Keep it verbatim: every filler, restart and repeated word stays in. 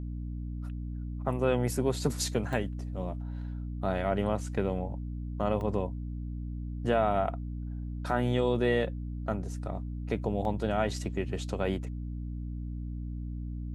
犯罪を見過ごしてほしくないっていうのが、はい、ありますけども。なるほど。じゃあ、寛容で、なんですか、結構もう本当に愛してくれる人がいいって